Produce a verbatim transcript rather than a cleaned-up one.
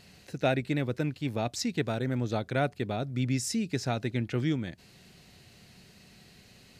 तारिकीन वतन की वापसी के बारे में मुज़ाकरात के बाद बीबीसी के साथ एक इंटरव्यू में